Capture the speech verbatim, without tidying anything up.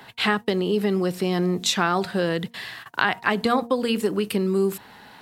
happen even within childhood. I, I don't believe that we can move